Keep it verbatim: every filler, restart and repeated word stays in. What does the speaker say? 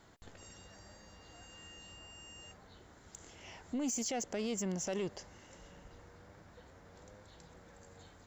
мы сейчас поедем на салют